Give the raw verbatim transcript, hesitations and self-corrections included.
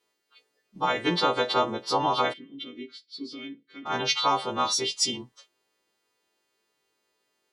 Bei Winterwetter mit Sommerreifen unterwegs zu sein, kann eine Strafe nach sich ziehen.